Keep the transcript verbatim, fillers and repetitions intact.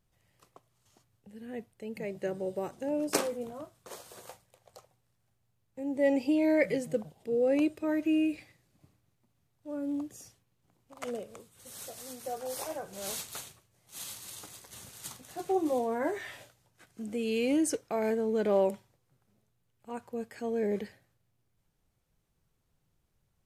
Then I think I double bought those, maybe not. And then here is the boy party ones. Maybe doubles, I don't know. A couple more. These are the little aqua colored